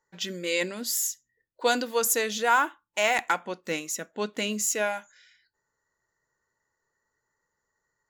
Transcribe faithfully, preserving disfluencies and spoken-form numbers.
de menos quando você já é a potência. Potência